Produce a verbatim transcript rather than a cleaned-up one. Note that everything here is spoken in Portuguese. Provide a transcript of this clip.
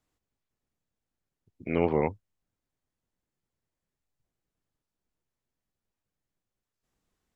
Não vão.